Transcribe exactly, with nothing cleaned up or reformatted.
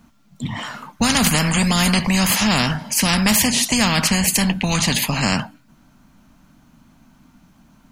One of them reminded me of her, so I messaged the artist and bought it for her.